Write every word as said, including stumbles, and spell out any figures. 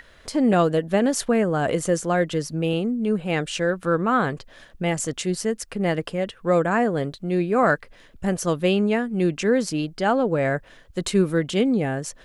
To know that Venezuela is as large as Maine, New Hampshire, Vermont, Massachusetts, Connecticut, Rhode Island, New York, Pennsylvania, New Jersey, Delaware, the two Virginias,